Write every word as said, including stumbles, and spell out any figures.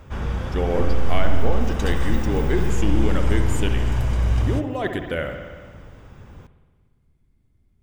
George, I'm going to take you to a big zoo in a big city. You'll like it there.